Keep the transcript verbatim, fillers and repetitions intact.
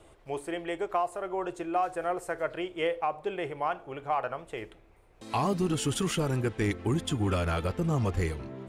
മുസ്ലിം league Kasaragod ജില്ലാ general secretary A Abdul Rahman ഉദ്ഘാടനം ചെയ്തു. ആതുര ശുശ്രൂഷ രംഗത്തെ ഒഴിച്ചുകൂടാനാകാത്ത നാമധേയം